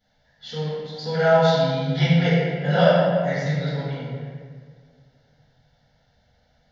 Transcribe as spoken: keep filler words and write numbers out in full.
So so now she gained weight a lot and still goes for me.